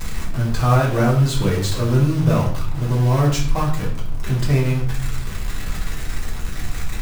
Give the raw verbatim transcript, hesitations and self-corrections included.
and tied round his waist a linen belt with a large pocket containing